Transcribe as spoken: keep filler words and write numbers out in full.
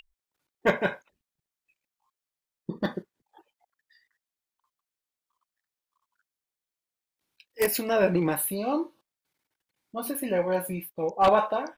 Es una de animación. No sé si la habrás visto. Avatar.